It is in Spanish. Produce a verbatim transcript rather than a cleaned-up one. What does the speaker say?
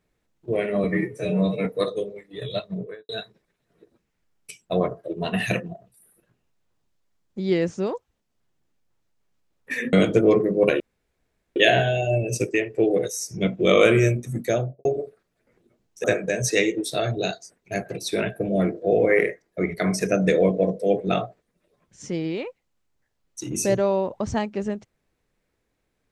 Bueno, ahorita no recuerdo muy bien la novela. Ah, bueno, el man es hermoso. ¿Y eso? Obviamente porque por ahí ya en ese tiempo pues me pude haber identificado un poco de tendencia ahí, tú sabes, las, las expresiones como el O E, había camisetas de O E por todos lados. Sí, Sí, sí. pero, o sea, ¿en qué sentido?